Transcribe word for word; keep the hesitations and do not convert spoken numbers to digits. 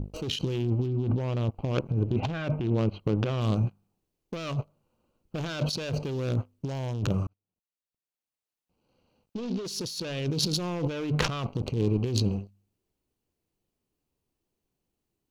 selfishly we would want our partner to be happy once we're gone. Well, perhaps after we're long gone. Needless to say, this is all very complicated, isn't it?